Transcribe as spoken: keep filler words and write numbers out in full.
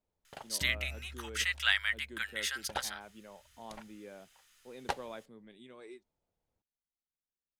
you know, Stating uh, the good, खूपशे climatic conditions to have, you know, on the uh, well, in the pro-life movement. You know, it